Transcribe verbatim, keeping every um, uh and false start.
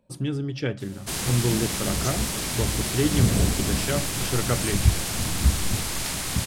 Мне замечательно. Он был лет сорока, был в среднем, худощав, широкоплечий.